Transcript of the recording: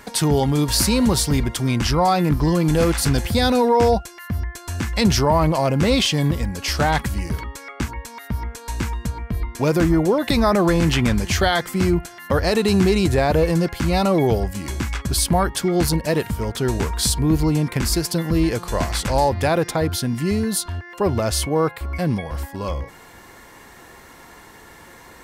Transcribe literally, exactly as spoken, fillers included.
The tool moves seamlessly between drawing and gluing notes in the piano roll and drawing automation in the track view. Whether you're working on arranging in the track view or editing MIDI data in the piano roll view, the Smart Tools and Edit filter works smoothly and consistently across all data types and views for less work and more flow.